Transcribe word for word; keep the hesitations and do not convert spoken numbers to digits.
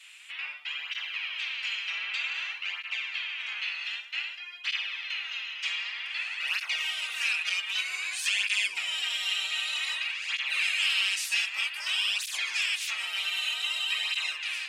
Step across to the shore.